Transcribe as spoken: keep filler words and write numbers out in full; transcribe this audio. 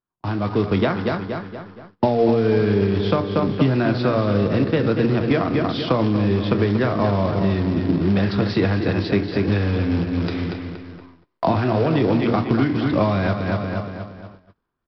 og han var gået på jagt, og øh, så, så bliver han altså angrebet af den her bjørn, som øh, så vælger at øh, maltratere hans ansigt, øh, og han overlever mirakuløst og er, er, er